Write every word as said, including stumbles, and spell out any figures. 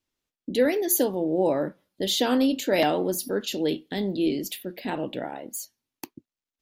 During the Civil War, the Shawnee Trail was virtually unused for cattle drives.